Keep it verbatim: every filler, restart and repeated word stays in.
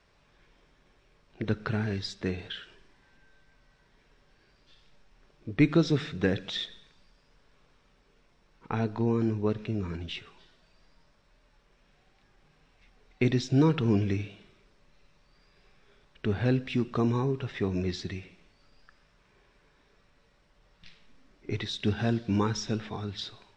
The cry is there. Because of that, I go on working on you. It is not only to help you come out of your misery, it is to help myself also.